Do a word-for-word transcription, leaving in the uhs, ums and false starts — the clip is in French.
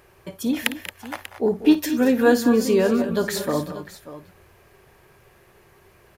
au Pitt Rivers Museum d'Oxford.